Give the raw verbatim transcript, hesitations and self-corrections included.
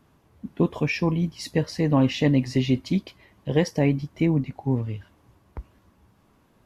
D'autres scholis dispersés dans les chaînes exégétiques restent à éditer ou découvrir.